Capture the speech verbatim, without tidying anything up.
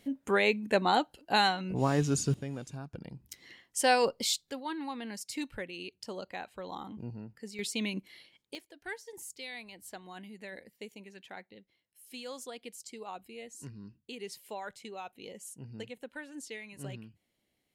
brig them up. Um, Why is this a thing that's happening? So sh- the one woman was too pretty to look at for long because mm-hmm. you're seeming, if the person staring at someone who they they think is attractive feels like it's too obvious, mm-hmm. it is far too obvious. Mm-hmm. Like if the person staring is mm-hmm. like